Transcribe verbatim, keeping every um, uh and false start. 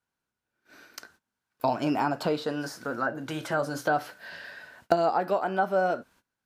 on in annotations, like the details and stuff. Uh, I got another